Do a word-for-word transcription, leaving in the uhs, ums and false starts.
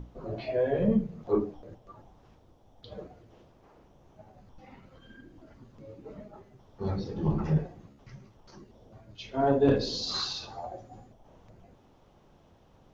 Okay. Try this.